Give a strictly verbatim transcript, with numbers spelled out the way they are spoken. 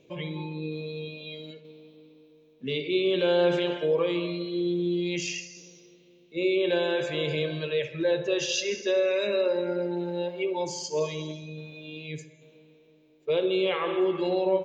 لإيلاف قريش إيلافهم رحلة الشتاء والصيف فليعبدوا رب